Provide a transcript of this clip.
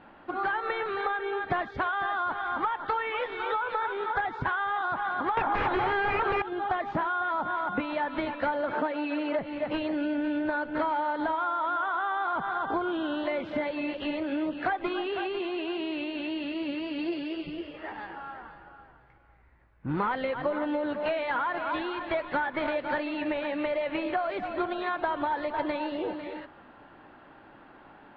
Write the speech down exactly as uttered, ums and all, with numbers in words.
मालिकुल मुल्क हर चीज दे कादिर करीम है मेरे वीरो, इस दुनिया दा मालिक नहीं।